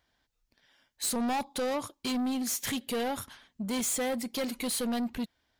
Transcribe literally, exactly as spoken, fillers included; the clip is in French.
Son mentor, Emil Stricker, décède quelques semaines plus tard.